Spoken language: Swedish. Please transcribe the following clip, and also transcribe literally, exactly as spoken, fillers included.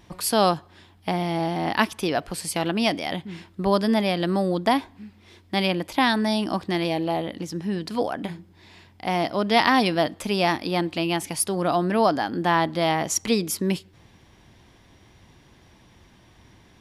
Också eh, aktiva på sociala medier. Mm. Både när det gäller mode, mm. när det gäller träning och när det gäller liksom, hudvård. Mm. Eh, och det är ju väl tre egentligen ganska stora områden där det sprids mycket.